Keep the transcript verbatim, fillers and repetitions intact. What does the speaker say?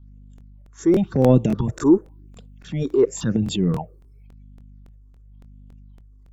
three four two two, three eight seven zero.